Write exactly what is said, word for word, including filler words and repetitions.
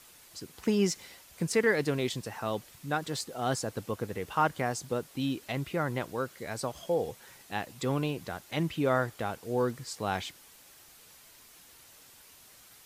So please consider a donation to help not just us at the Book of the Day podcast, but the N P R network as a whole at donate dot n p r dot org slash